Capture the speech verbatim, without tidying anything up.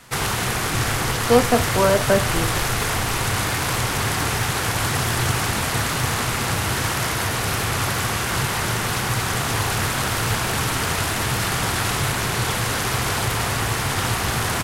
Что такое попит?